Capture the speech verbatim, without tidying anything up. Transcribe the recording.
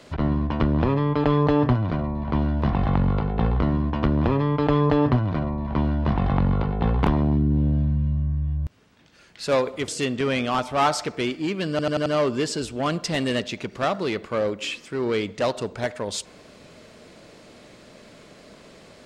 So if in doing arthroscopy, even though this is one tendon that you could probably approach through a deltopectoral